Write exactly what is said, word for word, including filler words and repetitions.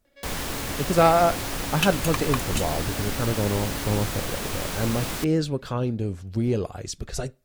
Because I I hadn't plugged it in for a while because it kind of gone off, gone off it a little bit. And my fears were kind of realised because I